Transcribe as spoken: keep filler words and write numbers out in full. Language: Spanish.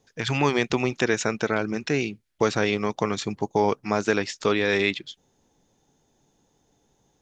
Es un movimiento muy interesante realmente y pues ahí uno conoce un poco más de la historia de ellos.